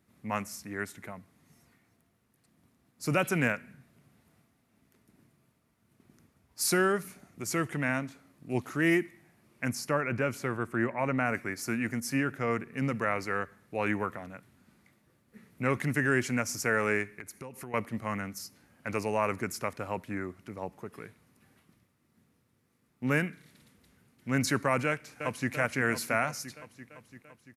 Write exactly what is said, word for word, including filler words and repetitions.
months, years to come. So that's init. Serve, the serve command, will create and start a dev server for you automatically so that you can see your code in the browser while you work on it. No configuration necessarily. It's built for web components and does a lot of good stuff to help you develop quickly. Lint, Lint's your project, helps you catch errors fast.